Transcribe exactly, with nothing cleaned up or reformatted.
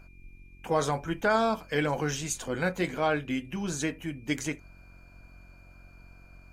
Trois ans plus tard, elle enregistre l'intégrale des douze études d'exécution